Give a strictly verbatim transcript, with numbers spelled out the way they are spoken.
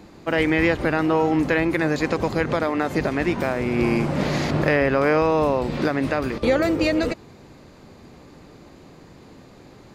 hora y media esperando un tren que necesito coger para una cita médica y eh, lo veo lamentable. Yo lo entiendo que